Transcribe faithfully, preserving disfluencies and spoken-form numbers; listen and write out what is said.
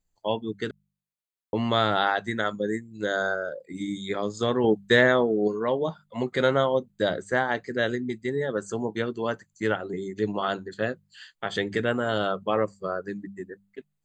صحابي وكده، هم قاعدين عمالين آه، يهزروا وبتاع ونروح. ممكن انا اقعد ساعة كده الم الدنيا، بس هم بياخدوا وقت كتير على يلموا عني، فاهم؟ عشان كده انا بعرف الم الدنيا كده.